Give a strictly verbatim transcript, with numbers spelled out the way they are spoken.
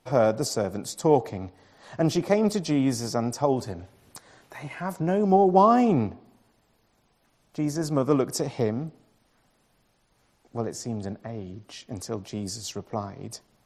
heard the servants talking, and she came to Jesus and told him, "They have no more wine." Jesus' mother looked at him. Well, it seemed an age until Jesus replied,